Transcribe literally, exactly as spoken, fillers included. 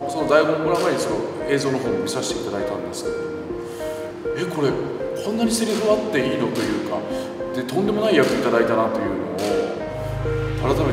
その台本もらう前にその映像の方も見させていただいたんですけれども、えこれこんなにセリフあっていいのというかで、とんでもない役いただいたなというのを改めて